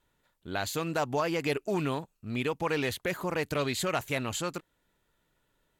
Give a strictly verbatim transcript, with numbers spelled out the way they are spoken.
La sonda Voyager uno miró por el espejo retrovisor hacia nosotros